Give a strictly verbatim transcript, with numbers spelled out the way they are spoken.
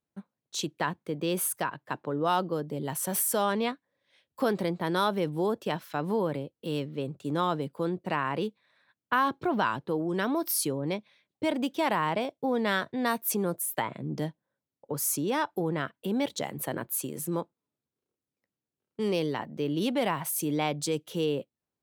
città tedesca capoluogo della Sassonia, con trentanove voti a favore e ventinove contrari, ha approvato una mozione per dichiarare una Nazi-Notstand, ossia una emergenza nazismo. Nella delibera si legge che